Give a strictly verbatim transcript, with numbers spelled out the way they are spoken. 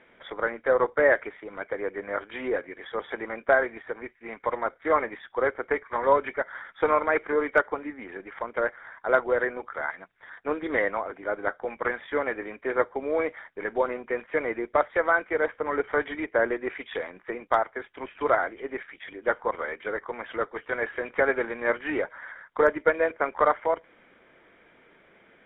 sovranità europea, che sia in materia di energia, di risorse alimentari, di servizi di informazione, di sicurezza tecnologica, sono ormai priorità condivise di fronte alla guerra in Ucraina. Non di meno, al di là della comprensione, dell'intesa comune, delle buone intenzioni e dei passi avanti, restano le fragilità e le deficienze, in parte strutturali e difficili da correggere, come sulla questione essenziale dell'energia, con la dipendenza ancora forte